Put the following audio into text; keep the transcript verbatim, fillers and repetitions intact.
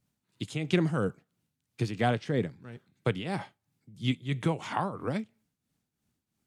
You can't get him hurt because you got to trade him. Right. But yeah, you, you go hard, right?